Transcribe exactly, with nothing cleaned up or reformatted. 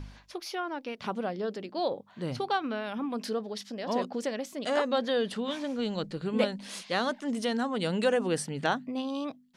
속 시원하게 답을 알려드리고 네. 소감을 한번 들어보고 싶은데요. 어, 저희 고생을 했으니까. 네, 맞아요. 좋은 생각인 것 같아요. 그러면 네. 양어떤 디자인 한번 연결해 보겠습니다. 네.